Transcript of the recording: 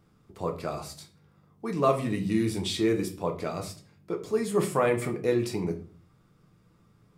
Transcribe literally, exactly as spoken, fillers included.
podcast. We'd love you to use and share this podcast, but please refrain from editing the